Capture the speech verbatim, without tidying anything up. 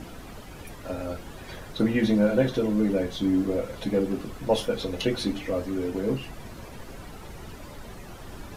Uh, so we're using an external relay to uh, together with the MOSFETs on the big C to drive the rear wheels.